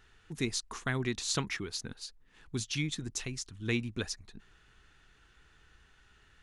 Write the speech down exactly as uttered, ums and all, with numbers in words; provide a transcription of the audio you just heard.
This crowded sumptuousness was due to the taste of Lady Blessington.